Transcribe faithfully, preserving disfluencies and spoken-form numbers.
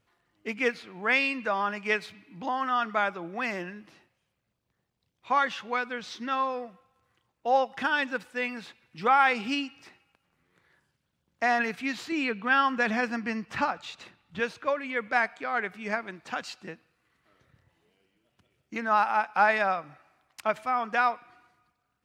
It gets rained on. It gets blown on by the wind. Harsh weather, snow, all kinds of things, dry heat. And if you see a ground that hasn't been touched, just go to your backyard if you haven't touched it. You know, I I, uh, I found out